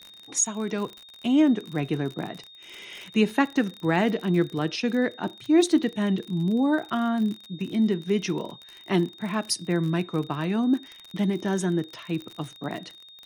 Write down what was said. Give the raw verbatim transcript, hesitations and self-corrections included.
sourdough, and regular bread. The effect of bread on your blood sugar appears to depend more on the individual and perhaps their microbiome than it does on the type of bread.